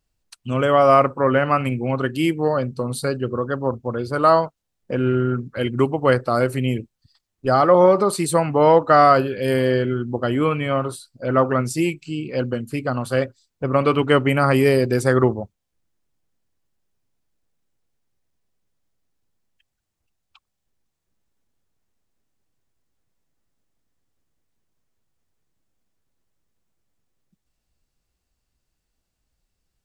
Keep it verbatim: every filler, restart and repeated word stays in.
no le va a dar problema a ningún otro equipo. Entonces yo creo que por, por ese lado el, el grupo pues está definido. Ya los otros sí son Boca, el Boca Juniors, el Auckland City, el Benfica, no sé. De pronto, ¿tú qué opinas ahí de, de ese grupo?